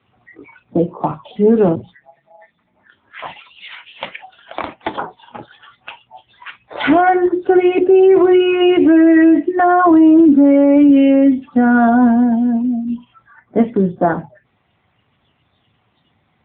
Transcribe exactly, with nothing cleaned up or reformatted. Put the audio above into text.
Ekvatöre. And sleepy weavers, knowing day is done. This is the